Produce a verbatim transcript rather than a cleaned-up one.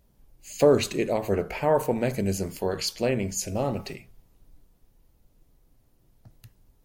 First, it offered a powerful mechanism for explaining synonymity.